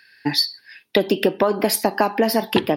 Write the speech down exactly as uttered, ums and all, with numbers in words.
tot i que poc destacables arquitectònicament.